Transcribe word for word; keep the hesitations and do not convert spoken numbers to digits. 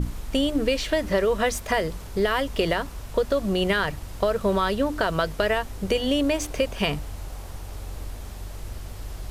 तीन विश्व धरोहर स्थल लाल किला, कुतुब मीनार और हुमायूं का मकबरा दिल्ली में स्थित हैं।